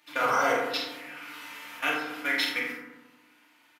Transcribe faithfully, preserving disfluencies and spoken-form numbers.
That makes me